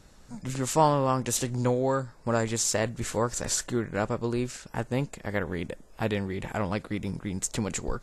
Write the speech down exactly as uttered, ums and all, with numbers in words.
If you're following along, just ignore what I just said before, because I screwed it up, I believe. I think. I gotta read it. I didn't read. I don't like reading. Reading's too much work.